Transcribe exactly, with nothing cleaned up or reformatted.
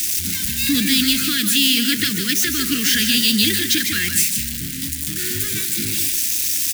Туды не ходзі, гэта войсава груша, яе нельга чапаць.